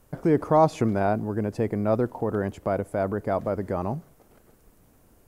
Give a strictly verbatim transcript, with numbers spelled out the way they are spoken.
Directly across from that, we're going to take another quarter inch bite of fabric out by the gunnel.